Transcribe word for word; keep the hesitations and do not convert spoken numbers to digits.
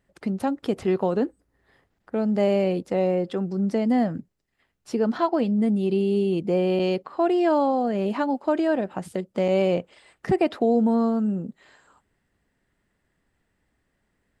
괜찮게 들거든? 그런데 이제 좀 문제는 지금 하고 있는 일이 내 커리어의 향후 커리어를 봤을 때 크게 도움은